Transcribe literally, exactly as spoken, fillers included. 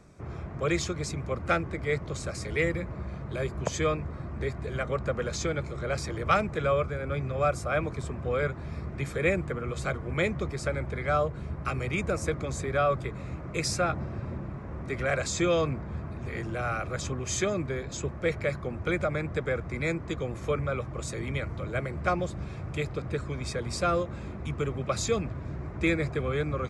Por eso que es importante que esto se acelere, la discusión de este, en la Corte de Apelaciones, que ojalá se levante la orden de no innovar. Sabemos que es un poder diferente, pero los argumentos que se han entregado ameritan ser considerados, que esa declaración, la resolución de sus pescas es completamente pertinente y conforme a los procedimientos. Lamentamos que esto esté judicializado y preocupación tiene este gobierno regional